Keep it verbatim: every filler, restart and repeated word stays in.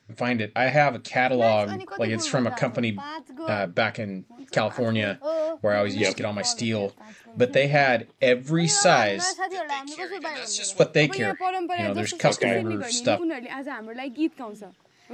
Find it. I have a catalog, like it's from a company uh, back in California where I always used to get all my steel, but they had every size that they carried, and that's just what they carry. You know, there's custom order stuff.